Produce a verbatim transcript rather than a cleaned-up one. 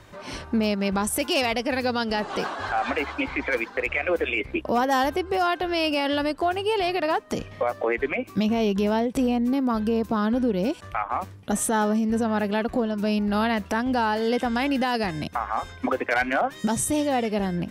මේ මේ බස් එකේ වැඩ කරන ගමන් ගත්තේ. මට ස්මිස් විතර විස්තර කියන්නකොත් ලේසි. ඔයා දාලා තිබ්බේ වාට මේ ගෑනු ළමයි කොහොනේ කියලා ඒකට ගත්තේ. ඔයා කොහෙද මේ? මේකයි ගෙවල් තියන්නේ මගේ පානදුරේ. අහහ. රස්සාව හින්දා සමහරකට කොළඹ ඉන්නවා නැත්තම් ගාල්ලේ තමයි නිදාගන්නේ. අහහ. මොකද කරන්නේ ඔයා? බස් එකක වැඩ කරන්නේ.